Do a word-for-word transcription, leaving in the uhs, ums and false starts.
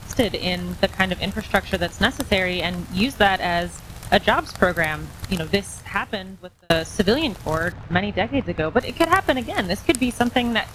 invested in the kind of infrastructure that's necessary and use that as a jobs program. You know, this happened with the civilian corps many decades ago, but it could happen again. This could be something that